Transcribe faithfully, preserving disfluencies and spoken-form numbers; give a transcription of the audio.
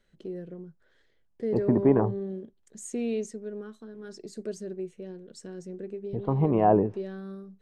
aquí de Roma. Es Pero filipino. mm, sí, súper majo además y súper servicial. O sea, siempre que Eh, Son viene geniales. limpia.